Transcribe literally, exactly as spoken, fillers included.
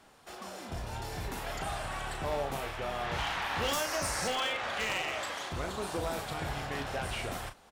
Oh my God. One point game. When was the last time he made that shot?